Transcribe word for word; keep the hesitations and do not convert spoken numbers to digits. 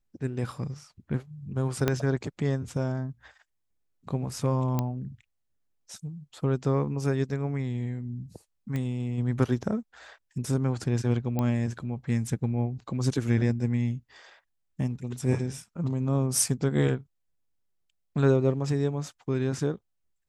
de lejos. Pre- Me gustaría saber qué piensan, cómo son. so- Sobre todo, no sé, yo tengo mi, mi, mi perrita, entonces me gustaría saber cómo es, cómo piensa, cómo, cómo se referirían de mí. Entonces, al menos siento que lo de hablar más idiomas podría ser.